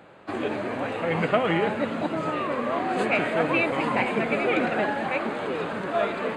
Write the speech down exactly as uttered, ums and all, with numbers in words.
I know, yeah. Okay, I can't take that.